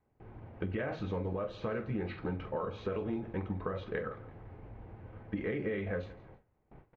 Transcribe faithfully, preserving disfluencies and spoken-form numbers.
The gases on the left side of the instrument are acetylene and compressed air. The A A has